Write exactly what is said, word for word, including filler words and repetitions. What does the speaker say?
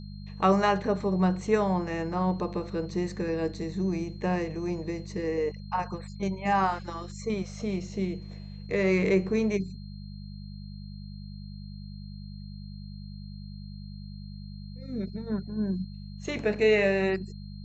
Ha un'altra formazione, no? Papa Francesco era gesuita e lui invece agostiniano, sì, sì, sì. E, e quindi mm, mm, mm. Sì, perché